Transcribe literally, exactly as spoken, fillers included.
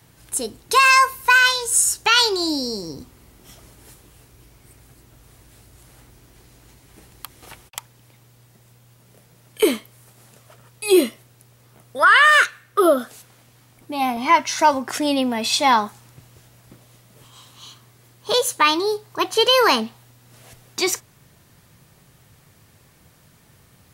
to go find Spiny. Ugh. Man, I have trouble cleaning my shell. Hey, Spiny, what you doing? Just